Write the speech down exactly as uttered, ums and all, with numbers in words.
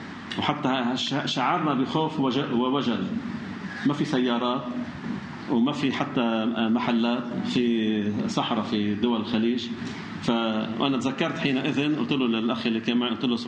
وحتى شعرنا بخوف ووجل، ما في سيارات وما في حتى محلات في صحراء في دول الخليج. فأنا تذكرت حينئذ قلت له للأخ اللي كان معي، قلت له